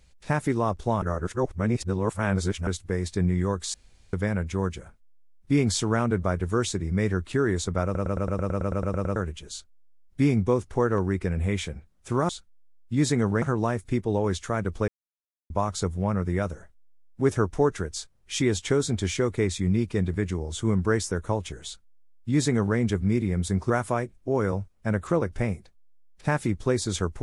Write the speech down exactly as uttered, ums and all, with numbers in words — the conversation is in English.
Haffy La Plante de l'Orphanage based in New York's Savannah, Georgia. Being surrounded by diversity made her curious about heritages. Being both Puerto Rican and Haitian, throughout using a ring her life, people always tried to play a box of one or the other. With her portraits, she has chosen to showcase unique individuals who embrace their cultures. Using a range of mediums including graphite, oil, and acrylic paint, Haffy places her